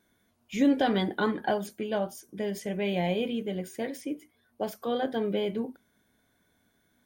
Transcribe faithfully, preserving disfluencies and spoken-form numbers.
Juntament amb els pilots del servei aeri de l'exèrcit, l'escola també du